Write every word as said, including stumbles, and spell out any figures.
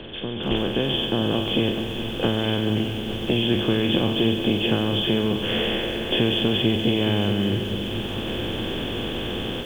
Sometimes like this, I'll update, um, usually queries update the channels to, to associate the, um,